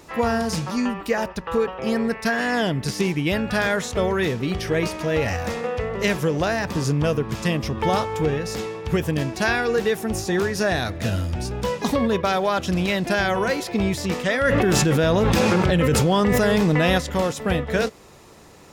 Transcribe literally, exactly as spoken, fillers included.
Likewise, you've got to put in the time to see the entire story of each race play out. Every lap is another potential plot twist with an entirely different series of outcomes. Only by watching the entire race can you see characters develop, and if it's one thing the NASCAR Sprint Cup